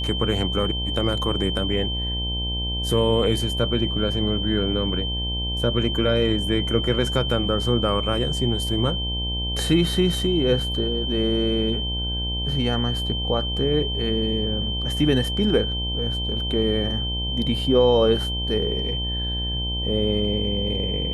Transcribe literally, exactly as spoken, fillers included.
que por ejemplo ahorita me acordé también, so, es esta película, se me olvidó el nombre. Esta película es de, creo que Rescatando al Soldado Ryan, si no estoy mal. Sí, sí, sí, este, de, ¿qué se llama este cuate? Eh, Steven Spielberg, este, el que dirigió este, eh,